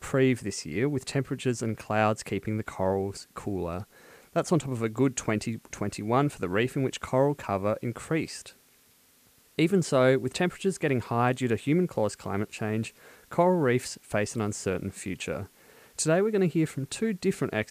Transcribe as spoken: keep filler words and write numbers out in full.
Preve this year, with temperatures and clouds keeping the corals cooler. That's on top of a good twenty twenty-one for the reef, in which coral cover increased. Even so, with temperatures getting high due to human-caused climate change, coral reefs face an uncertain future. Today we're going to hear from two different experts